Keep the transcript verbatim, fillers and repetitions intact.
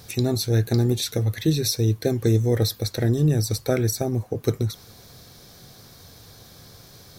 финансово-экономического кризиса и темпы его распространения застали самых опытных